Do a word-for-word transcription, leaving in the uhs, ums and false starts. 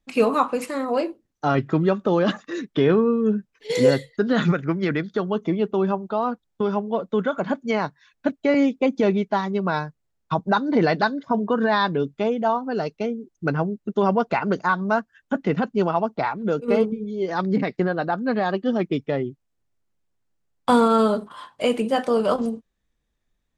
hiếu học hay sao ấy. Ờ cũng giống tôi á, kiểu vậy là tính ra mình cũng nhiều điểm chung á, kiểu như tôi không có tôi không có tôi rất là thích nha, thích cái cái chơi guitar, nhưng mà học đánh thì lại đánh không có ra được cái đó, với lại cái mình không tôi không có cảm được âm á, thích thì thích nhưng mà không có cảm được cái Ừ. âm nhạc, cho nên là đánh nó ra nó cứ hơi kỳ kỳ. Ờ, ê, tính ra tôi với ông